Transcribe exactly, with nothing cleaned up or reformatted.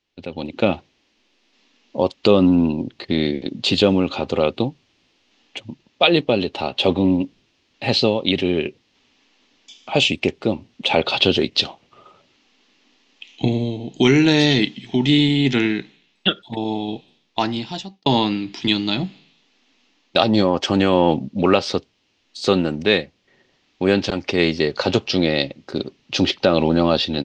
그러다 보니까 어떤 그 지점을 가더라도 좀 빨리빨리 다 적응해서 일을 할 수 있게끔 잘 갖춰져 있죠. 어, 원래 요리를 어, 많이 하셨던 분이었나요? 아니요, 전혀 몰랐었었는데 우연찮게 이제 가족 중에 그 중식당을 운영하시는